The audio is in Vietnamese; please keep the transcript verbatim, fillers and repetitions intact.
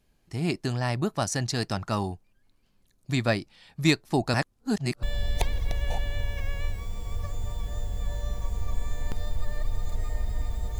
thế hệ tương lai bước vào sân chơi toàn cầu. Vì vậy, việc phổ cập